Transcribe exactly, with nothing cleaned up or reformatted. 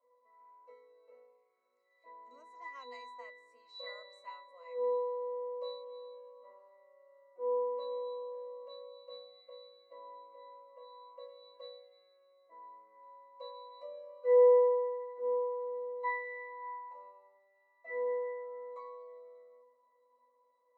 And listen to how nice that C sharp sounds like.